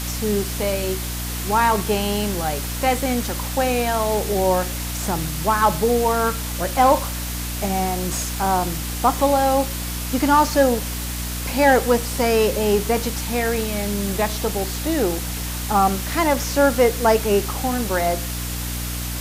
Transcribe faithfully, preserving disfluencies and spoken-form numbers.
to, say, wild game like pheasant or quail or some wild boar or elk and um, buffalo. You can also pair it with, say, a vegetarian vegetable stew. Um, kind of serve it like a cornbread